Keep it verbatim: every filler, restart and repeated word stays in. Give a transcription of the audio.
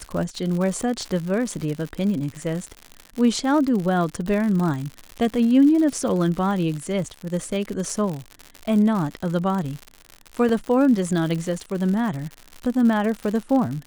question where such diversity of opinion exists, we shall do well to bear in mind that the union of soul and body exists for the sake of the soul, and not of the body. For the form does not exist for the matter, but the matter for the form.